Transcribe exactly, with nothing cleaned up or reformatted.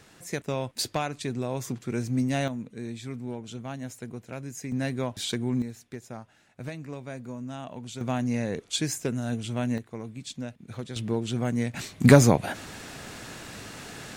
To wsparcie dla osób, które zmieniają źródło ogrzewania z tego tradycyjnego, szczególnie z pieca węglowego, na ogrzewanie czyste, na ogrzewanie ekologiczne, chociażby ogrzewanie gazowe.